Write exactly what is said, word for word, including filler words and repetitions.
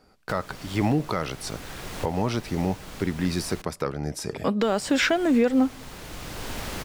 как ему кажется, поможет ему приблизиться к поставленной цели. Да, совершенно верно.